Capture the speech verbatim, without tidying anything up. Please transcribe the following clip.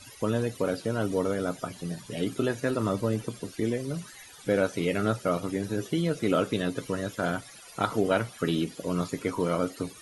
ponle decoración al borde de la página. Y ahí tú le hacías lo más bonito posible, ¿no? Pero así eran unos trabajos bien sencillos y luego al final te ponías a, a jugar Free o no sé qué jugabas tú.